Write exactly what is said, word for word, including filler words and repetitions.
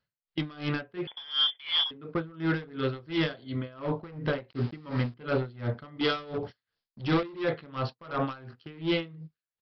Imagínate que leyendo pues un libro de filosofía y me he dado cuenta de que últimamente la sociedad ha cambiado, yo diría que más para mal que bien,